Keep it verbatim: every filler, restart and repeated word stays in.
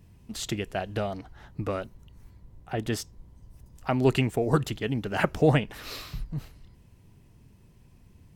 just to get that done. But I just, I'm looking forward to getting to that point.